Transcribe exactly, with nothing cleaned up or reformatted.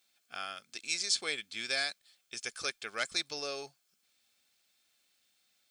Uh, the easiest way to do that is to click directly below